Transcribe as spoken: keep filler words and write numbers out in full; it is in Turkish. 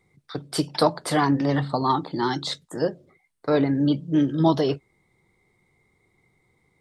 Bu TikTok trendleri falan filan çıktı. Böyle mid- modayı